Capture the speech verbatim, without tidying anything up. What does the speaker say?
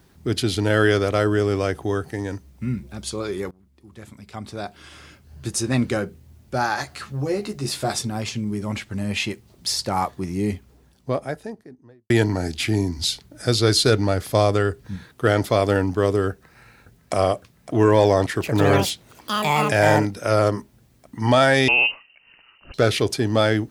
which is an area that I really like working in. Mm, absolutely, yeah, we'll definitely come to that. But to then go back, where did this fascination with entrepreneurship start with you? Well, I think it may be in my genes. As I said, my father, mm. grandfather, and brother uh, were all entrepreneurs. And um, my specialty, my